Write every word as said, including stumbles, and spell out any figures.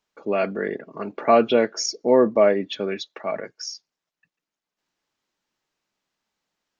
collaborate on projects or buy each other's products.